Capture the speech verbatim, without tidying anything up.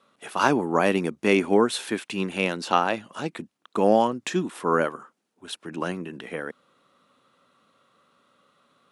If I were riding a bay horse fifteen hands high, I could go on too forever, whispered Langdon to Harry.